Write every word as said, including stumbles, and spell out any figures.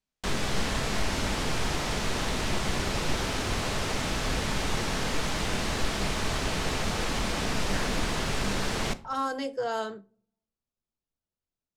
哦，那个